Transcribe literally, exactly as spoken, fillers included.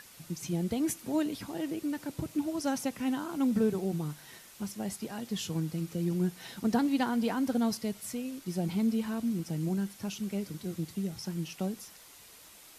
Zieren. Denkst wohl, ich heul wegen einer kaputten Hose, hast ja keine Ahnung, blöde Oma. Was weiß die Alte schon, denkt der Junge. Und dann wieder an die anderen aus der C, die sein Handy haben und sein Monatstaschengeld und irgendwie auch seinen Stolz.